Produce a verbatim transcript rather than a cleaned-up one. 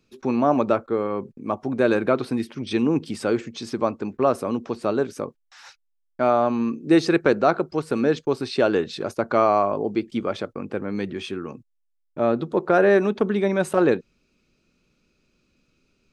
spun, mamă, dacă mă apuc de alergat o să-mi distrug genunchii sau eu știu ce se va întâmpla sau nu pot să alerg sau... Um, deci, repet, dacă poți să mergi, poți să și alergi. Asta ca obiectiv, așa, pe un termen mediu și lung. Uh, după care nu te obligă nimeni să alergi.